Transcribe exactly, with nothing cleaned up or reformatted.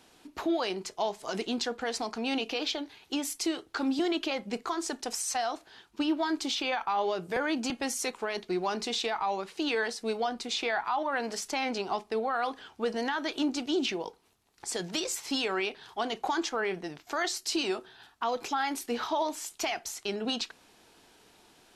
point of the interpersonal communication is to communicate the concept of self. We want to share our very deepest secret, we want to share our fears, we want to share our understanding of the world with another individual. So this theory, on the contrary of the first two, outlines the whole steps in which